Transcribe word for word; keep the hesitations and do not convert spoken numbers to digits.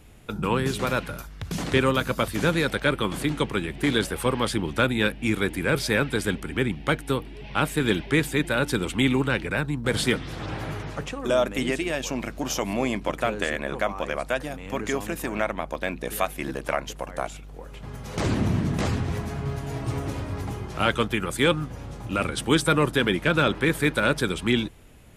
No es barata, pero la capacidad de atacar con cinco proyectiles de forma simultánea y retirarse antes del primer impacto hace del P Z H dos mil una gran inversión. La artillería es un recurso muy importante en el campo de batalla porque ofrece un arma potente fácil de transportar. A continuación, la respuesta norteamericana al P Z H dos mil